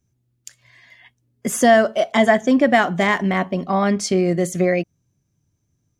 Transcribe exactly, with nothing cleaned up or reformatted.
So as I think about that mapping onto this very